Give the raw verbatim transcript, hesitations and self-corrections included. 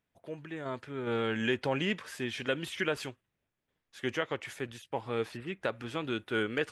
Pour combler un peu euh, les temps libres, c'est je fais de la musculation. Parce que tu vois, quand tu fais du sport euh, physique, t'as besoin de te mettre